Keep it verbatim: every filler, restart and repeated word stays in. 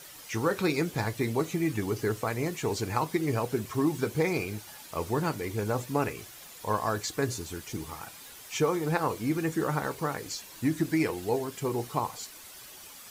directly impacting what can you do with their financials and how can you help improve the pain of we're not making enough money or our expenses are too high. Showing them how, even if you're a higher price, you could be a lower total cost.